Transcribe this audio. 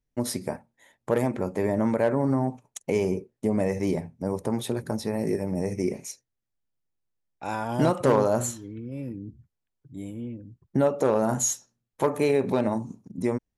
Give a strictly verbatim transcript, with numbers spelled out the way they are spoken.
Música. Por ejemplo, te voy a nombrar uno, eh, Diomedes Díaz. Me gustan mucho las canciones de Diomedes Díaz. Ah, No pero todas, bien, bien. no todas, porque, bueno, Diomedes